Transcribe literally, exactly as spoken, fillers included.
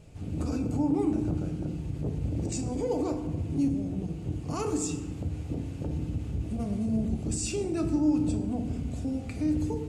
外交問題抱えてる。うちの方が日本の主。今の日本国は侵略王朝の後継国